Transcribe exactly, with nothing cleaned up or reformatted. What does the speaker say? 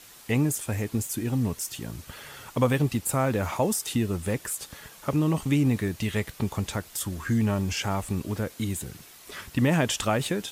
enges Verhältnis zu ihren Nutztieren. Aber während die Zahl der Haustiere wächst, haben nur noch wenige direkten Kontakt zu Hühnern, Schafen oder Eseln. Die Mehrheit streichelt,